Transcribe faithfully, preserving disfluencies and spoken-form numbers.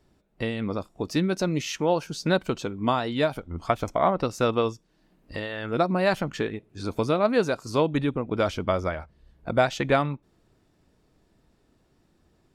אז אנחנו רוצים בעצם לשמור איזשהו סנפשוט של מה היה שם, במיוחד של פרמטר סרברס, לדעת מה היה שם, כשזה חוזר לאוויר זה יחזור בדיוק לנקודה שבה זה היה. הבעיה שגם